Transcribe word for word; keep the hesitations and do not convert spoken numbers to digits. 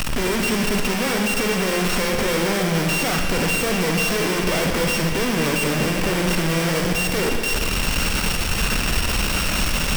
eighteen fifty-one, citizens said they were in shock at a sudden and slightly aggressive vandalism in Covington, United States.